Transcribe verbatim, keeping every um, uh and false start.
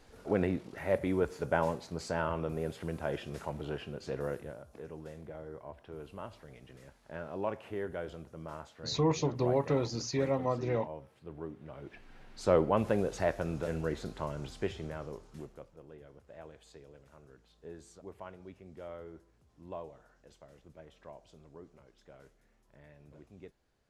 When he's happy with the balance and the sound and the instrumentation, the composition, et cetera, yeah, it'll then go off to his mastering engineer. And a lot of care goes into the mastering. The source of the water is the Sierra Madre of the root note. So one thing that's happened in recent times, especially now that we've got the Leo with the L F C eleven hundreds, is we're finding we can go lower as far as the bass drops and the root notes go, and we can get